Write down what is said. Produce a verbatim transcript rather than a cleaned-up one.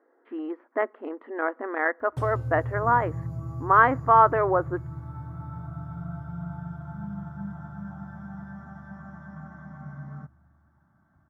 refugees that came to North America for a better life. My father was the